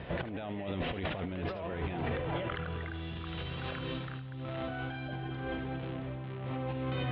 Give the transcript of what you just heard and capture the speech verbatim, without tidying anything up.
come down more than forty-five minutes ever again.